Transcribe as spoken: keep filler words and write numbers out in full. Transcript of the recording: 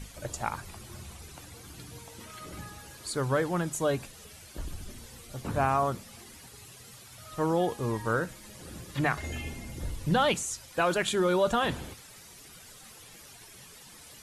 attack. So right when it's like about to roll over. Now, nice! That was actually really well timed.